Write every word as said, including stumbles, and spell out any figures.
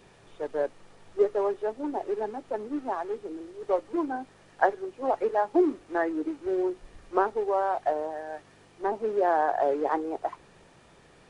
الشباب يتوجهون إلى ما تمليه عليهم الموضة دون الرجوع إلى هم ما يريدون، ما هو آه ما هي آه يعني